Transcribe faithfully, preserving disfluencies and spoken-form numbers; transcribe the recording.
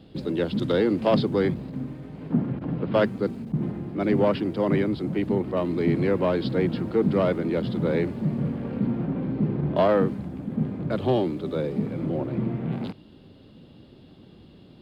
than yesterday, and possibly the fact that many Washingtonians and people from the nearby states who could drive in yesterday are at home today in mourning.